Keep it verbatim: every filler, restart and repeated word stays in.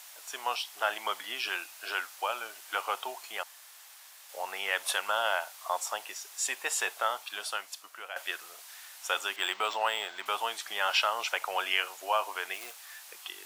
Tu sais, moi, dans l'immobilier, je, je le vois, là, le retour client. On est habituellement entre cinq et sept. C'était sept ans, puis là, c'est un petit peu plus rapide. Là. C'est-à-dire que les besoins les besoins du client changent, fait qu'on les revoit revenir. Fait que